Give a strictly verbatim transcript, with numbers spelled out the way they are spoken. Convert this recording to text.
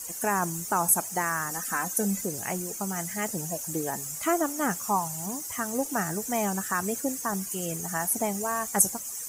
กรัมต่อสัปดาห์นะคะจนถึงอายุประมาณ ห้าถึงหก เดือนถ้าน้ำหนักของทั้งลูกหมาลูกแมวนะคะไม่ขึ้นตามเกณฑ์นะคะแสดงว่าอาจจะต้อง